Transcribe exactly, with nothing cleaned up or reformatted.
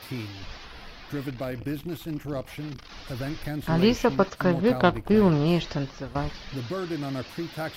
Алиса, подскажи, как ты умеешь танцевать.